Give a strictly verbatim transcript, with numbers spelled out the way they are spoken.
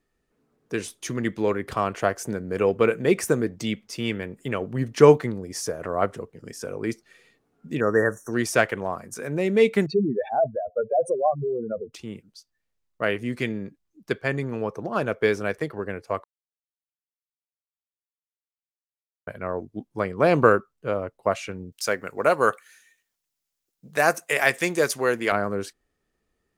There's too many bloated contracts in the middle, but it makes them a deep team. And, you know, we've jokingly said, or I've jokingly said at least, you know, they have three second lines, and they may continue to have that, but that's a lot more than other teams, right? If you can, depending on what the lineup is, and I think we're going to talk in our Lane Lambert uh, question segment, whatever. That's, I think that's where the Islanders